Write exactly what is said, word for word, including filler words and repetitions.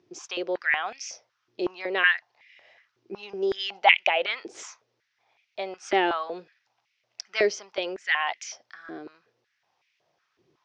stable grounds, and you're not, you need that guidance. And so there's some things that um,